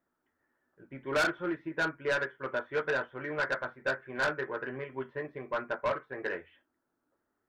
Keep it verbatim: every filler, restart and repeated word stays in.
El titular sol·licita ampliar l'explotació per assolir una capacitat final de quatre mil vuit-cents cinquanta porcs en greix.